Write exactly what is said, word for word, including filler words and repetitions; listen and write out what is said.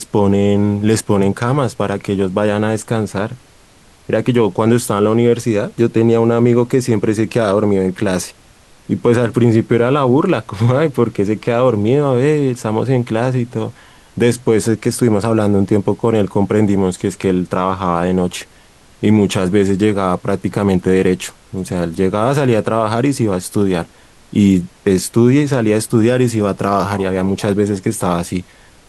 ponen, les ponen camas para que ellos vayan a descansar. Mira que yo cuando estaba en la universidad, yo tenía un amigo que siempre se quedaba dormido en clase. Y pues al principio era la burla, como, ay, ¿por qué se queda dormido? A ver, estamos en clase y todo. Después es que estuvimos hablando un tiempo con él, comprendimos que es que él trabajaba de noche y muchas veces llegaba prácticamente derecho. O sea, él llegaba, salía a trabajar y se iba a estudiar. Y estudia y salía a estudiar y se iba a trabajar y había muchas veces que estaba así.